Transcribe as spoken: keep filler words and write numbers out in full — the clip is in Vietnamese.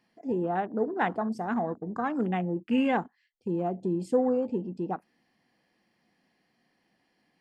Thì, à, đúng là trong xã hội cũng có người này người kia, thì, à, chị xui thì chị gặp